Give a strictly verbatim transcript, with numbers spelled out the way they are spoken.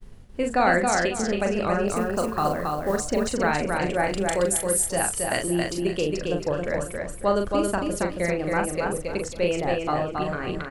His guards, taking him by the arms and coat collar, forced him to rise and dragged him towards the steps that lead to the gate of the fortress, while the police officer carrying a musket with fixed bayonet followed behind.